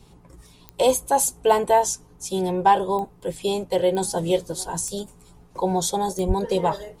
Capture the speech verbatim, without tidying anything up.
Estas plantas, sin embargo, prefieren terrenos abiertos, así como zonas de monte bajo.